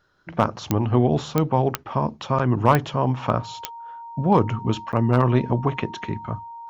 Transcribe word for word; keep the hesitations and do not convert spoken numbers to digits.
Batsman who also bowled part-time right-arm fast, Wood was primarily a wicket-keeper.